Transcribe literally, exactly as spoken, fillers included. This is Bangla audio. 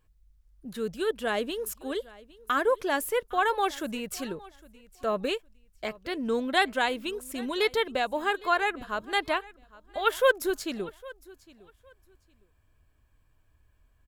যদিও ড্রাইভিং স্কুল আরও ক্লাসের পরামর্শ দিয়েছিল, তবে একটা নোংরা ড্রাইভিং সিমুলেটর ব্যবহার করার ভাবনাটা অসহ্য ছিল।